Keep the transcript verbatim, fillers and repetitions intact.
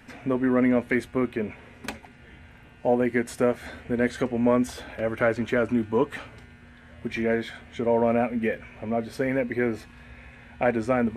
they'll be running on Facebook and all that good stuff the next couple months, advertising Chad's new book, which you guys should all run out and get. I'm not just saying that because I designed the book.